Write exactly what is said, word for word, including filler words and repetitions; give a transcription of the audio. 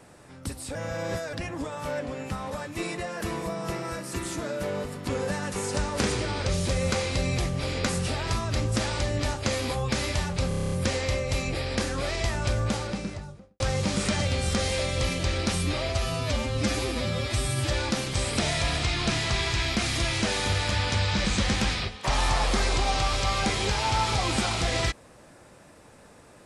To turn and run when all I needed was the truth, but that's how it's gotta be. It's coming down to nothing more than apathy. And rather run the other way than say and say. It's more you yourself standing with the glass. Everyone knows of it.